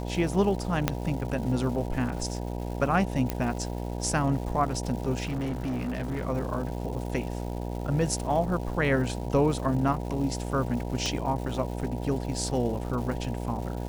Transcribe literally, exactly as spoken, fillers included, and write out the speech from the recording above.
She has little time to think of that miserable past, but I think that, sound Protestant though she may be in every other article of faith, amidst all her prayers those are not the least fervent which she offers up for the guilty soul of her wretched father.